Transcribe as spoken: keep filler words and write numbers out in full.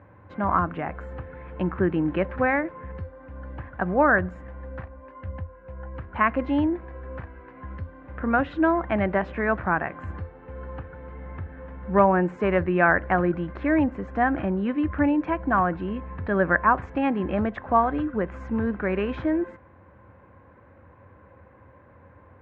objects, including giftware, awards, packaging, promotional and industrial products. Roland's state-of-the-art L E D curing system and U V printing technology deliver outstanding image quality with smooth gradations